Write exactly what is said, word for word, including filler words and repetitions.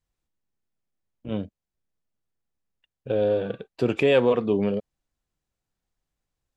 مم. آه، تركيا برضو من